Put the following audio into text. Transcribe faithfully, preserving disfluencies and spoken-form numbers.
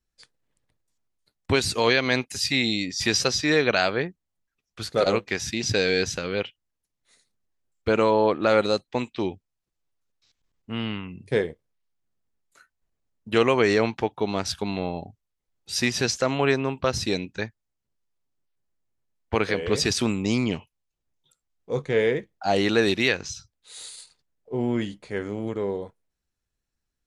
Pues obviamente si, si es así de grave, pues claro Claro. que sí, se debe saber. Pero la verdad, pon tú. mm, ¿Qué? yo lo veía un poco más como si se está muriendo un paciente, por ejemplo, si Ok. es un niño, Ok. ahí le dirías. Uy, qué duro.